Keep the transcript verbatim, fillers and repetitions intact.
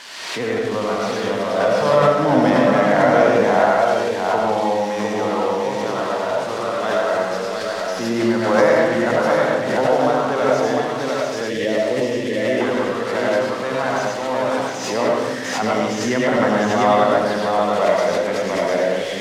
que dentro de la serie ahora como me acaba de dejar como medio si me puedes explicar un poco más de la serie porque esos temas como de acción a mí siempre me han llamado la atención.